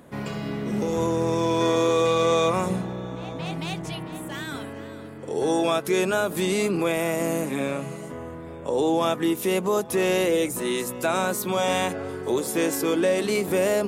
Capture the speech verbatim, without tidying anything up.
Ou entre dans vie moi, ou amplifier beauté existence moi, ou c'est soleil l'hiver